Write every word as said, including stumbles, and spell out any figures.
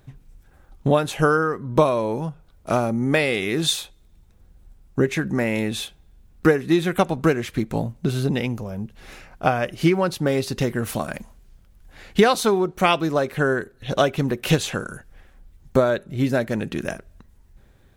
wants her beau, uh, Mays, Richard Mays, Brit- these are a couple British people. This is in England. Uh, he wants Mays to take her flying. He also would probably like her, like him to kiss her, but he's not going to do that.